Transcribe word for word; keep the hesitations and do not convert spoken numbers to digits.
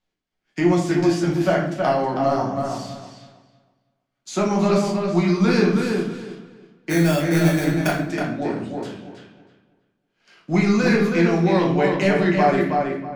He wants to disinfect our mouths. Some of us, we live in, a, in an infected world. We live in a world where everybody